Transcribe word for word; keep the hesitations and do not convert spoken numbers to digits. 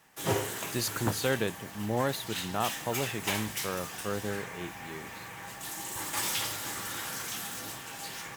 Disconcerted, Morris would not publish again for a further eight years.